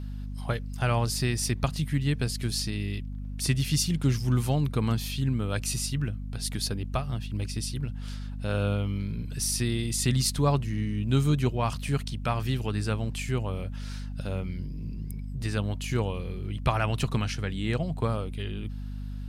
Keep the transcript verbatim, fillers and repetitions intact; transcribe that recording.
Ouais, alors c'est, c'est particulier parce que c'est, c'est difficile que je vous le vende comme un film accessible, parce que ça n'est pas un film accessible. Euh, c'est, c'est l'histoire du neveu du roi Arthur qui part vivre des aventures... Euh, euh, des aventures... Euh, il part à l'aventure comme un chevalier errant, quoi.